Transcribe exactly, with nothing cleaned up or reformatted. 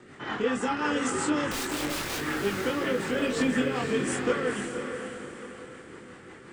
His eyes shut, and Felder finishes it up, his third